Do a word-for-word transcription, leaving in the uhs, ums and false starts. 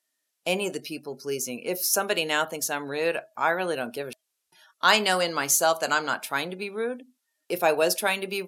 any of the people pleasing. If somebody now thinks I'm rude, I really don't give a shit. I know in myself that I'm not trying to be rude. If I was trying to be